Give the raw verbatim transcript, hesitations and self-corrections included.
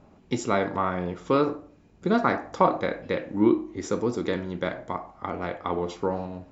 it's like my first because I thought that that route is supposed to get me back but I like I was wrong